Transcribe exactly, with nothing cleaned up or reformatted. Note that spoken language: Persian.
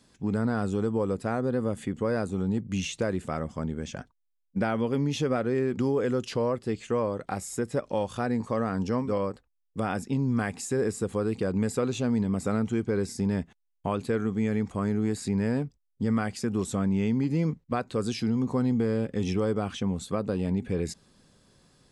بودن عضله بالاتر بره و فیبرهای عضلانی بیشتری فراخوانی بشن. در واقع میشه برای دو الی چهار تکرار از ست آخر این کار رو انجام داد و از این مکسر استفاده کرد. مثالش هم اینه، مثلا توی پرسینه هالتر رو بیاریم پایین روی سینه، یه مکس دو ثانیه‌ای میدیم، بعد تازه شروع میکنیم به اجرای بخش مثبت و یعنی پرس.